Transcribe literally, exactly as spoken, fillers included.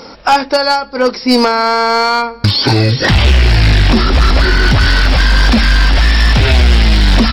Hasta la próxima.